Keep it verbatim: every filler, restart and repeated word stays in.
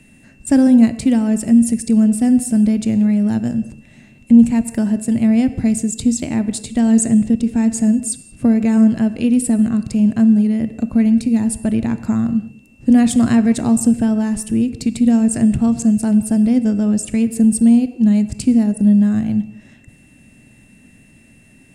settling at two dollars and sixty-one cents Sunday, January eleventh. In the Catskill-Hudson area, prices Tuesday averaged two dollars and fifty-five cents for a gallon of eighty-seven octane unleaded, according to gas buddy dot com. The national average also fell last week to two dollars and twelve cents on Sunday, the lowest rate since May ninth, two thousand nine.